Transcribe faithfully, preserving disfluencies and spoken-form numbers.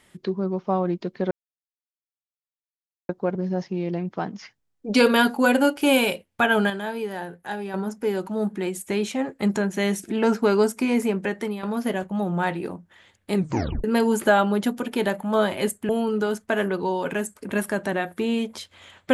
tu juego favorito que re- recuerdes así de la infancia. Yo me acuerdo que para una Navidad habíamos pedido como un PlayStation, entonces los juegos que siempre teníamos era como Mario. Entonces me gustaba mucho porque era como de mundos para luego res- rescatar a Peach.